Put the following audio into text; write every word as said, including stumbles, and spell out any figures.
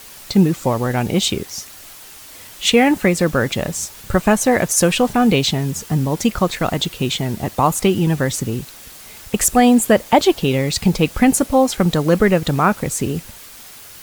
to move forward on issues. Sharon Fraser Burgess, professor of social foundations and multicultural education at Ball State University, explains that educators can take principles from deliberative democracy